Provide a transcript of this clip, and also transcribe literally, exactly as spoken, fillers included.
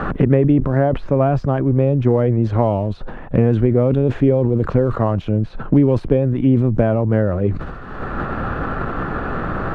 It may be perhaps the last night we may enjoy in these halls, and as we go to the field with a clear conscience, we will spend the eve of battle merrily.